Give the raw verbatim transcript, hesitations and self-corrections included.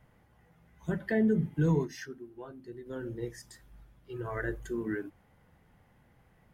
What kind of blow should one deliver next in order to remove